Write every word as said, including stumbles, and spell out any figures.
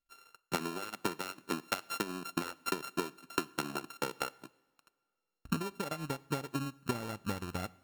Dua orang dokter unit gawat darurat